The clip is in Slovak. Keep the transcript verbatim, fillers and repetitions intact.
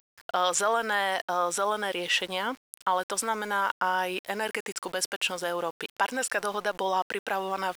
zelené, zelené riešenia, ale to znamená aj energetickú bezpečnosť Európy. Partnerská dohoda bola pripravovaná